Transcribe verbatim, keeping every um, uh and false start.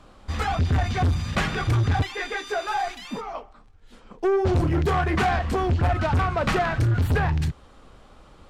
Ooh, you dirty rat bootlegger, I'm a jack snap.